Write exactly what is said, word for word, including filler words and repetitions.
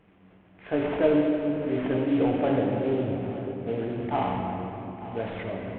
Thurston recently opened a new Boribap restaurant